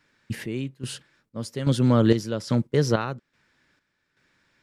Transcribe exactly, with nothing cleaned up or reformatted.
feitos. Nós temos uma legislação pesada